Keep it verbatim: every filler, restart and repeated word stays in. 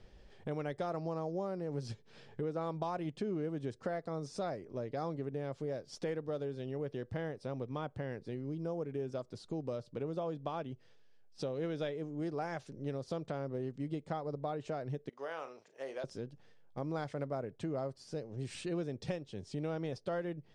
And when I caught him one-on-one, it was it was on body, too. It was just crack on sight. Like, I don't give a damn if we at Stater Brothers and you're with your parents. I'm with my parents. And we know what it is off the school bus, but it was always body. So it was like, it, we laugh, you know, sometimes, but if you get caught with a body shot and hit the ground, hey, that's it. I'm laughing about it, too. I would say it was intentions. You know what I mean? It started